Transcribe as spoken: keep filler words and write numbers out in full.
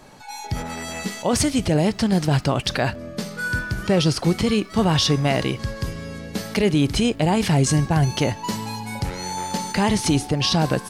Osjetite leto na dva točka. Peugeot skuteri po vašoj meri. Krediti Raiffeisen banke. Car System Šabac.